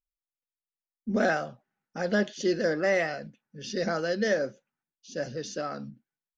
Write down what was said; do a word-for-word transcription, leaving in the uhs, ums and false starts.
"Well, I'd like to see their land and see how they live," said his son.